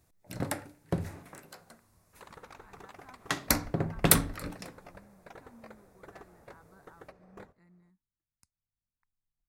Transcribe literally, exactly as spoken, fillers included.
Aɖaka vovovo la le anu nogo la le abe avumi ene.